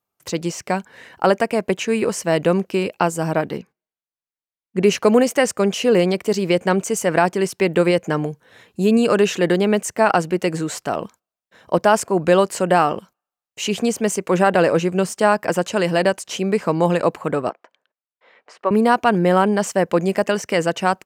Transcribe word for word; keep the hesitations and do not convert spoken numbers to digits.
střediska, ale také pečují o své domky a zahrady. Když komunisté skončili, někteří Vietnamci se vrátili zpět do Vietnamu, jiní odešli do Německa a zbytek zůstal. Otázkou bylo, co dál. Všichni jsme si požádali o živnosťák a začali hledat, s čím bychom mohli obchodovat. Vzpomíná pan Milan na své podnikatelské začátky